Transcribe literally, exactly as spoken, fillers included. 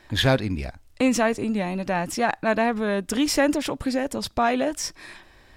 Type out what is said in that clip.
In Zuid-India? In Zuid-India, inderdaad. Ja, nou, daar hebben we drie centers opgezet als pilots.